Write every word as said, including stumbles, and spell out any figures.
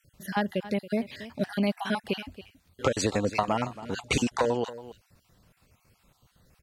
इजहार करते हुए उन्होंने कहा कि President Obama, the people